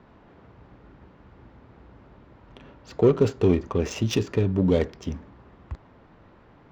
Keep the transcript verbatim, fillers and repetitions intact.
Сколько стоит классическая Bugatti?